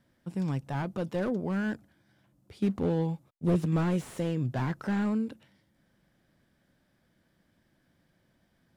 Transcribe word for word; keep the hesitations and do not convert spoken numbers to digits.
nothing like that. But there weren't people with my same background